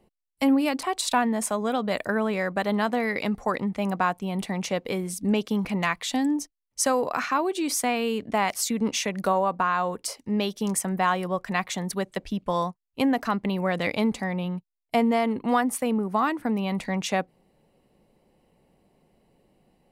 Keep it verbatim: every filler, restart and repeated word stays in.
And we had touched on this a little bit earlier, but another important thing about the internship is making connections. So how would you say that students should go about making some valuable connections with the people in the company where they're interning? And then once they move on from the internship,